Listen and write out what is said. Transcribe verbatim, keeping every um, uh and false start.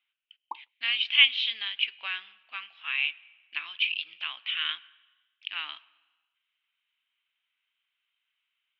那去探视呢，去关关怀，然后去引导他啊、呃，